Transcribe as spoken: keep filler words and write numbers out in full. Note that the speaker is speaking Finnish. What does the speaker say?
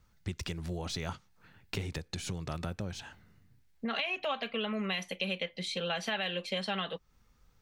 pitkin vuosia kehitetty suuntaan tai toiseen? No ei tuota kyllä mun mielestä kehitetty sillä sävellyksen ja sanotuksen